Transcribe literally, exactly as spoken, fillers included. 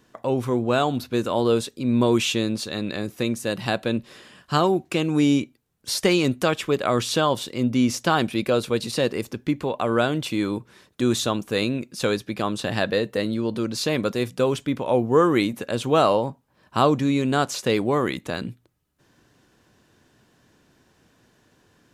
overwhelmed with all those emotions and, and things that happen, how can we stay in touch with ourselves in these times? Because what you said, if the people around you do something, so it becomes a habit, then you will do the same. But if those people are worried as well, how do you not stay worried then?